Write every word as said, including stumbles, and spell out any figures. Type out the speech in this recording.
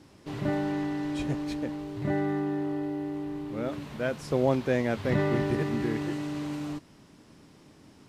Well, that's the one thing I think we didn't do.